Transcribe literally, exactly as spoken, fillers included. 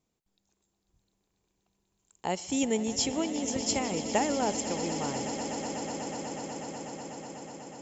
Афина ничего не изучает, дай ласковый май.